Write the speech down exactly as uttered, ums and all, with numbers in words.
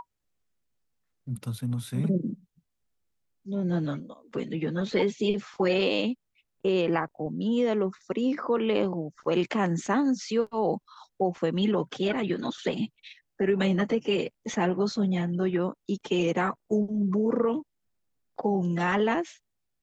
Entonces no sé. Bueno, no, no, no, no. Bueno, yo no sé si fue eh, la comida, los frijoles, o fue el cansancio, o, o fue mi loquera, yo no sé. Pero imagínate que salgo soñando yo y que era un burro con alas